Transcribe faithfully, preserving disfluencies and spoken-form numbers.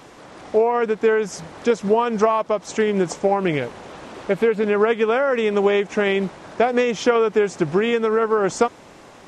or that there's just one drop upstream that's forming it. If there's an irregularity in the wave train, that may show that there's debris in the river or something.